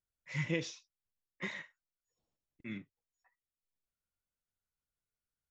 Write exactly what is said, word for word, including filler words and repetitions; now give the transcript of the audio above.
ماشي. مم.